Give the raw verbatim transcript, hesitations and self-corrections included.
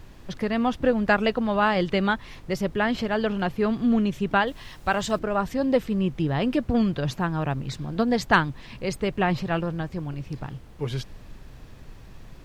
Pues queremos preguntarle cómo va el tema de ese Plan Xeral de Ordenación Municipal para su aprobación definitiva. ¿En qué punto están ahora mismo? ¿Dónde están este Plan Xeral de Ordenación Municipal? Pues